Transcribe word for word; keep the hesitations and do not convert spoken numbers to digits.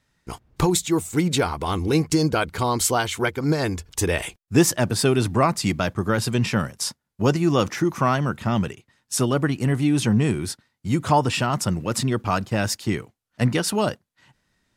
Post your free job on linkedin.com slash recommend today. This episode is brought to you by Progressive Insurance. Whether you love true crime or comedy, celebrity interviews or news, you call the shots on what's in your podcast queue. And guess what?